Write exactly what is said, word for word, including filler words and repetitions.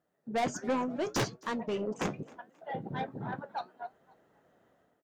West Bromwich and Wales.